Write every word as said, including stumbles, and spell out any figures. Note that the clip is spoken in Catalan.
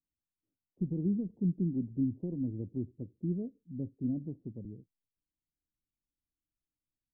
Supervisa els continguts d'informes de prospectiva destinats als superiors.